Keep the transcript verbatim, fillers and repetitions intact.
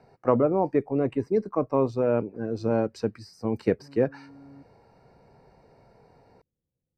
Problemem opiekunek jest nie tylko to, że, że przepisy są kiepskie,